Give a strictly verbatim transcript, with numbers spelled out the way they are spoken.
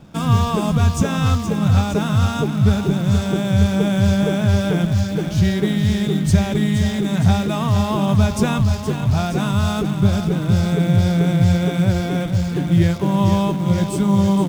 بتم حرم بدم شیرین ترین حلاوتم حرم بدم یه عمر تو